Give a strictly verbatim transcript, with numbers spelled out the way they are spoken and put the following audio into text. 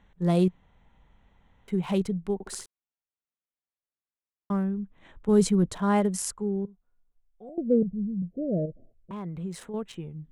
ladies who hated books, home, boys who were tired of school, all these were his joy and his fortune.